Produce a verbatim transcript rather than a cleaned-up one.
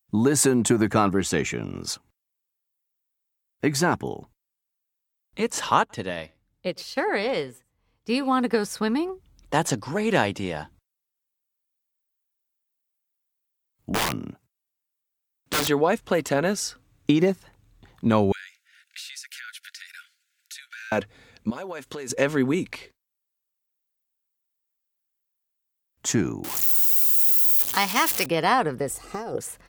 Listen to the conversations. Example. It's hot today. It sure is. Do you want to go swimming? That's a great idea. one. Does your wife play tennis? Edith? No way. She's a couch potato. Too bad. My wife plays every week. two. I have to get out of this house.